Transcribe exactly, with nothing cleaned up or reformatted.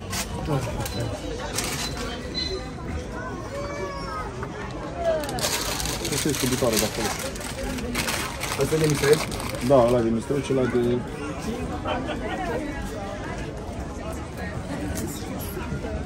Asta e scubitoare de acolo. Asta e de mistreț? Da, ăla de mistreț, ăla de...